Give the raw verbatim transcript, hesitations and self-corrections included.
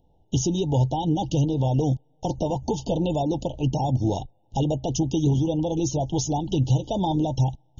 इसलिए बहतान न कहने वालों और तवक्कुफ करने वालों पर इताब हुआ। अलबत्ता चूंकि ये हुजूर अनवर अलैहिस्सलातु वस्सलाम के घर का मामला था